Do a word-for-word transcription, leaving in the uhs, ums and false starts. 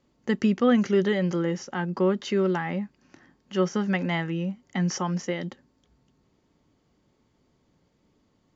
The people included in the list are Goh Chiew Lye, Joseph McNally, and Som Said.